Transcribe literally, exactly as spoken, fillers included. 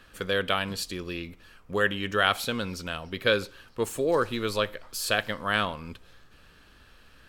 for their Dynasty League, where do you draft Simmons now? Because before he was like second round.